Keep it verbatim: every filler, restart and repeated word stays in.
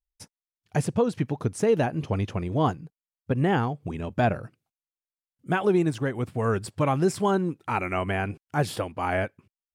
I suppose people could say that in twenty twenty-one, but now we know better. Matt Levine is great with words, but on this one, I don't know, man. I just don't buy it.